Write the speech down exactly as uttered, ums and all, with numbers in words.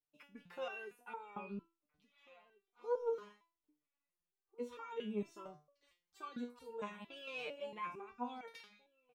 because um whew, it's hot in here, so charge it to my head and not my heart.